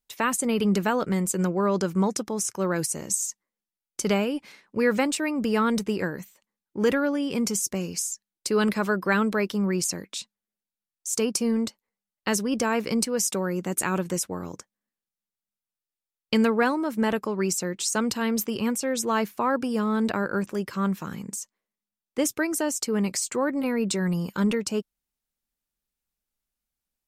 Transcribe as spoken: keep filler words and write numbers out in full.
fascinating developments in the world of multiple sclerosis. Today, we're venturing beyond the Earth, literally into space, to uncover groundbreaking research. Stay tuned as we dive into a story that's out of this world. In the realm of medical research, sometimes the answers lie far beyond our earthly confines. This brings us to an extraordinary journey undertaken